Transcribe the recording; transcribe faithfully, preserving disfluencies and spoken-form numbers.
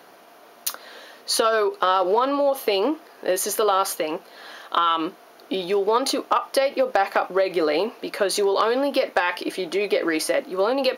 So uh, one more thing, this is the last thing, um, you'll want to update your backup regularly, because you will only get back, if you do get reset, you will only get